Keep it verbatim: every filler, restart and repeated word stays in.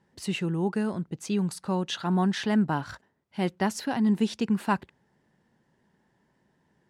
Psychologe und Beziehungscoach Ramon Schlembach hält das für einen wichtigen Fakt.